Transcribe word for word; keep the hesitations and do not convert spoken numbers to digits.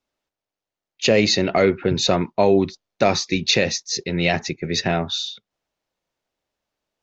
Jason opened some old dusty chests in the attic of his house.